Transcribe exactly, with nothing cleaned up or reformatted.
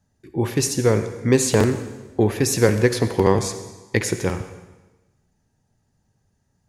au Festival Messiaen, au Festival d'Aix-en-Provence, et cetera.